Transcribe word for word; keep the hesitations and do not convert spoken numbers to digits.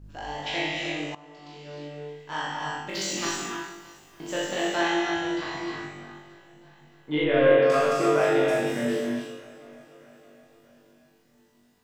uh, training we wanted to do, uh, but just didn't have enough. And so it's been a fun, fun time. Yeah,